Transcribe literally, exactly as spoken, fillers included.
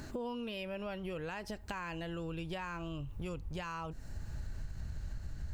พรุ่งนี้มันวันหยุดราชการนะรู้หรือยังหยุดยาว